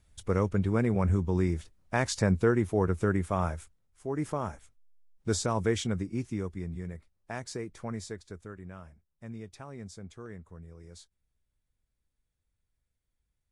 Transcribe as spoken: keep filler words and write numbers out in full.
but open to anyone who believed. Acts ten thirty-four to thirty-five, forty-five. The salvation of the Ethiopian eunuch, Acts eight twenty-six to thirty-nine, and the Italian centurion Cornelius,